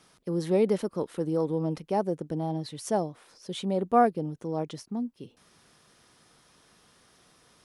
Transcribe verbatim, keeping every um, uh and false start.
It was very difficult for the old woman to gather the bananas herself, so she made a bargain with the largest monkey.